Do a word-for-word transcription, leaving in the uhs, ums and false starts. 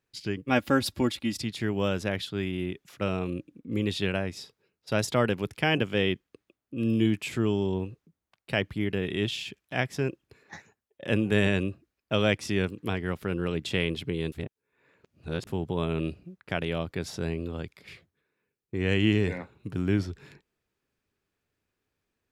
My first Portuguese teacher was actually from Minas Gerais. So I started with kind of a neutral Caipira-ish accent. And then Alexia, my girlfriend, really changed me into a full-blown Carioca saying like, yeah, yeah, yeah. Beleza.